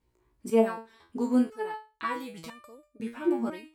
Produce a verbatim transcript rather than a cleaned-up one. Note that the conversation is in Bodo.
जेराव गुबुनफोरा आली बिथांखौ बिफा महरै